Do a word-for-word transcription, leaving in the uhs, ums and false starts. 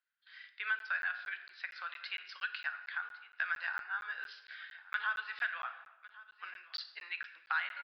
Wie man zu einer erfüllten Sexualität zurückkehren kann, wenn man der Annahme ist, man habe sie verloren und in den nächsten beiden